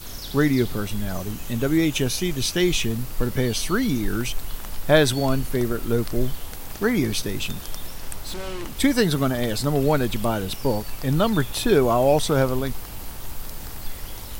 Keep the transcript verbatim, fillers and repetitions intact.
radio personality, and W H S C, the station, for the past three years, has one favorite local radio station. So, two things I'm going to ask. Number one, that you buy this book, and number two, I'll also have a link